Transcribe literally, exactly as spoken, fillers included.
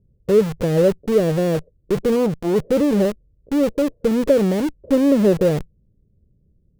इस गायक की आवाज इतनी दूसरी है कि उसे सुनकर मन खिन्न हो गया।